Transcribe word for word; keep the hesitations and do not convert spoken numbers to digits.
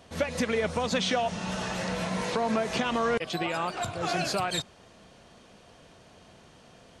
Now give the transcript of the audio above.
Effectively a buzzer shot from uh, Cameroon. Edge of the arc, goes inside.